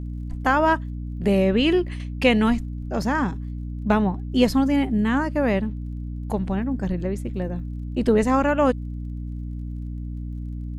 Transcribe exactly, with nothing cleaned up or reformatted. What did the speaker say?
estaba débil, que no es, o sea, vamos, y eso no tiene nada que ver con poner un carril de bicicleta. Y te hubieses ahorrado los